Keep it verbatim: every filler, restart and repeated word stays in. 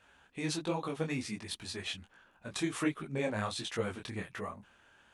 He is a dog of an easy disposition, and too frequently allows his drover to get drunk.